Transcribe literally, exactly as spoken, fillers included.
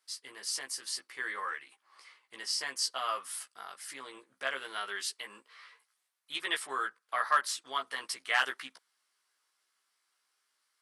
in a sense of superiority, in a sense of uh, feeling better than others. And even if we're, our hearts want then to gather people